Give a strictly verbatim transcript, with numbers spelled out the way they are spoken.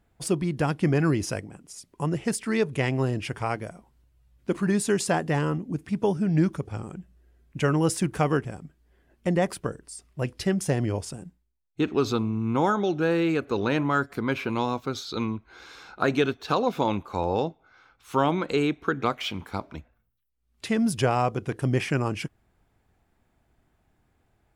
also be documentary segments on the history of gangland Chicago. The producers sat down with people who knew Capone, journalists who'd covered him, and experts like Tim Samuelson. It was a normal day at the Landmark Commission office, and I get a telephone call from a production company. Tim's job at the Commission on Chicago